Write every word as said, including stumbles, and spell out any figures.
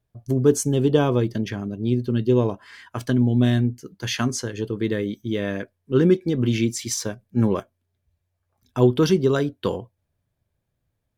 vůbec nevydávají ten žánr, nikdy to nedělala a v ten moment ta šance, že to vydají, je limitně blížící se nule. Autoři dělají to,